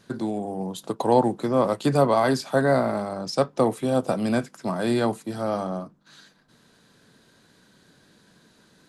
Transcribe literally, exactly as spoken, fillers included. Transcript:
واستقرار وكده أكيد هبقى عايز حاجة ثابتة وفيها تأمينات اجتماعية وفيها